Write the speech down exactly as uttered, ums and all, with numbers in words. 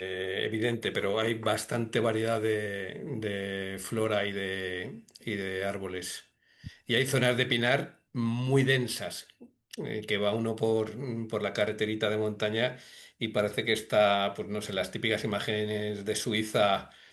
eh, evidente, pero hay bastante variedad de, de flora y de, y de árboles. Y hay zonas de pinar muy densas, eh, que va uno por, por la carreterita de montaña y parece que está, pues no sé, las típicas imágenes de Suiza